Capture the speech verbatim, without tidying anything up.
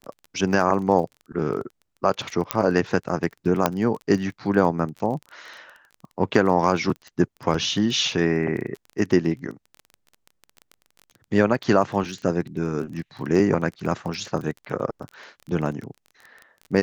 généralement, le, la tchoucha, elle est faite avec de l'agneau et du poulet en même temps, auquel on rajoute des pois chiches et, et des légumes. Mais il y en a qui la font juste avec de- du poulet, il y en a qui la font juste avec euh, de l'agneau. Mais